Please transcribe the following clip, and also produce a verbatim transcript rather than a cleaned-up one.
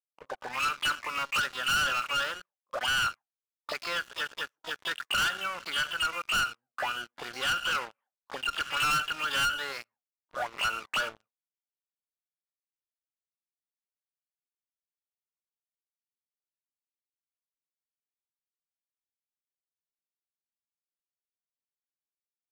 como en el campo no aparecía nada debajo de él, nada. Sé que es, es, es, es extraño fijarse en algo tan, tan trivial, pero siento que fue un avance muy grande al juego.